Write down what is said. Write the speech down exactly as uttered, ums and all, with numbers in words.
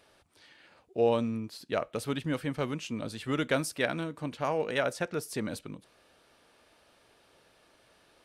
Und ja, das würde ich mir auf jeden Fall wünschen. Also ich würde ganz gerne Contaro eher als Headless C M S benutzen.